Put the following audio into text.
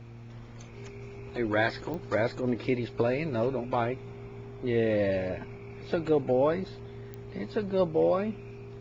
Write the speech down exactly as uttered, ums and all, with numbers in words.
Hey, Rascal. Rascal and the kitty's playing. No, don't bite. Yeah. It's a good boy. It's a good boy.